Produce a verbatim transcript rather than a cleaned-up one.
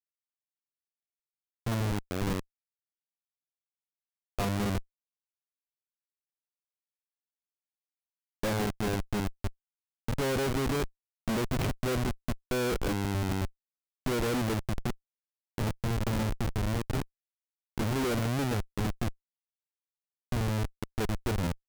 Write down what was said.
önemli